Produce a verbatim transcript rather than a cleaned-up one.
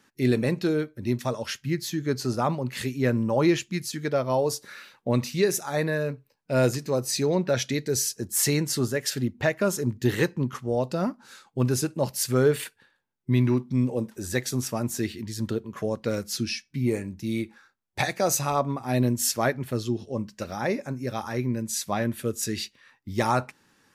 Elemente, in dem Fall auch Spielzüge zusammen und kreieren neue Spielzüge daraus. Und hier ist eine äh, Situation, da steht es zehn zu sechs für die Packers im dritten Quarter und es sind noch zwölf Minuten und sechsundzwanzig in diesem dritten Quarter zu spielen. Die Packers haben einen zweiten Versuch und drei an ihrer eigenen zweiundvierzig Yard